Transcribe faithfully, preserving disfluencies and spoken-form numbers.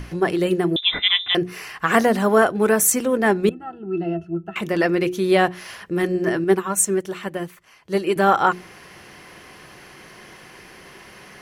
إلينا على الهواء مراسلون من الولايات المتحدة الأمريكية من من عاصمة الحدث للإضاءة